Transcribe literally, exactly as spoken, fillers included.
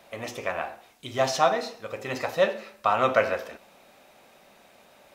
en este canal. Y ya sabes lo que tienes que hacer para no perdértelo.